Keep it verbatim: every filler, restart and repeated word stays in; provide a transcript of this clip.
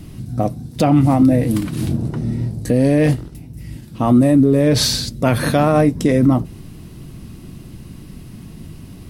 Dat tam haneen. Ke haneen les tachai kena.